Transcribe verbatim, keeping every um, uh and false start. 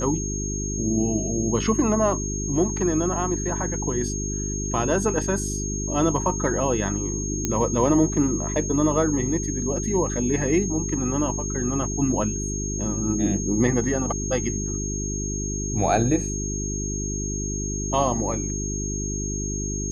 قوي، وبشوف ان انا ممكن ان انا اعمل فيها حاجه كويسه. فعلى هذا الاساس انا بفكر اه يعني لو لو انا ممكن احب ان انا اغير مهنتي دلوقتي واخليها ايه، ممكن ان انا افكر ان انا اكون مؤلف. يعني مم. المهنه دي انا بحبها جدا. مؤلف. اه مؤلف.